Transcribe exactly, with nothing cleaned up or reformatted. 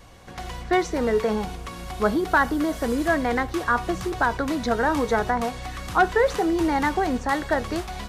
फिर से मिलते हैं। वहीं पार्टी में समीर और नैना की आपसी बातों में झगड़ा हो जाता है और फिर समीर नैना को इंसल्ट करते